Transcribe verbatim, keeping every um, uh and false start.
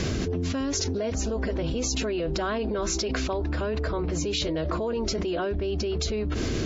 First, let's look at the history of diagnostic fault code composition according to the O B D two